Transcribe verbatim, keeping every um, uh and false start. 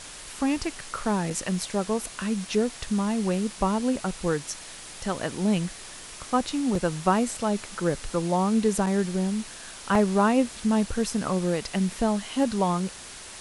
frantic cries and struggles, I jerked my way bodily upwards, till at length, clutching with a vice-like grip the long-desired rim, I writhed my person over it and fell headlong